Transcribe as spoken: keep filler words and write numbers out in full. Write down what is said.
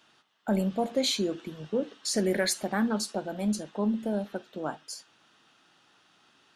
A l'import així obtingut se li restaran els pagaments a compte efectuats.